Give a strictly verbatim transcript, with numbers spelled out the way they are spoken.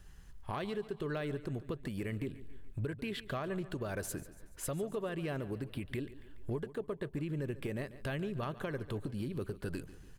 ஆயிரத்து தொள்ளாயிரத்து முப்பத்து இரண்டில் பிரிட்டிஷ் காலனித்துவ அரசு சமூக வாரியான ஒதுக்கீட்டில் ஒடுக்கப்பட்ட பிரிவினருக்கென தனி வாக்காளர் தொகுதியை வகுத்தது.